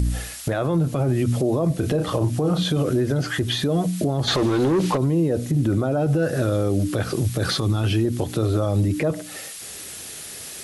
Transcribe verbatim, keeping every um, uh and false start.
Mais avant de parler du programme, peut-être un point sur les inscriptions. Où en sommes-nous? Combien y a-t-il de malades euh, ou, per- ou personnes âgées porteuses de handicap